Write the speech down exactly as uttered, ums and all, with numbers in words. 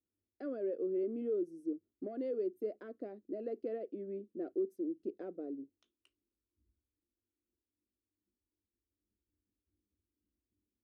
Enwere ohere mmiri ozuzo ma ọ na-ewete aka n'elekere iri na otu nke abalị.